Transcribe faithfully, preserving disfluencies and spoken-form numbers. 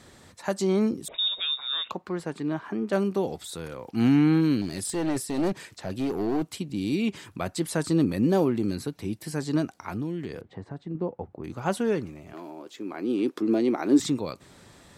사진 커플 사진은 한 장도 없어요. 음, 에스엔에스에는 자기 오오티디 맛집 사진은 맨날 올리면서 데이트 사진은 안 올려요. 제 사진도 없고. 이거 하소연이네요. 지금 많이 불만이 많으신 것 같아요.